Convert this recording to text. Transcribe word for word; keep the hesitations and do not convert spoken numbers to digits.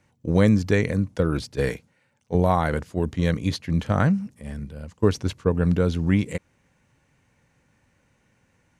Wednesday and Thursday, live at four p.m. Eastern Time. And, uh, of course, this program does re